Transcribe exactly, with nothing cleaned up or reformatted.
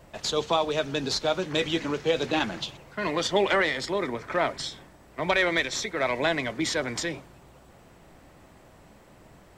And so far, we haven't been discovered. Maybe you can repair the damage. Colonel, this whole area is loaded with Krauts. Nobody ever made a secret out of landing a B seventeen.